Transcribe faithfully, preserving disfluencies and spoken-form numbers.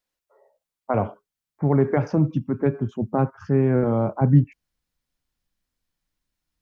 Alors, pour les personnes qui peut-être ne sont pas très, heu, habituées